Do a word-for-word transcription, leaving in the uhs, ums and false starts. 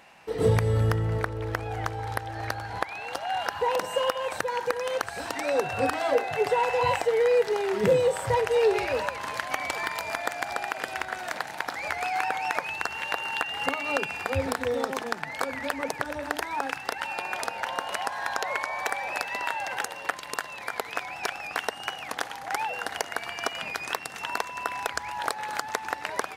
Thanks so much, Doctor Rich. Thank you. Good night. Enjoy the rest of your evening. Peace. Thank you. Fellas, ladies and gentlemen, doesn't get much better than that.